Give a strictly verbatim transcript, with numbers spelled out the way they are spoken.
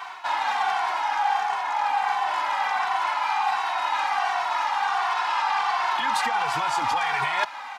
Duke's got his lesson plan in hand.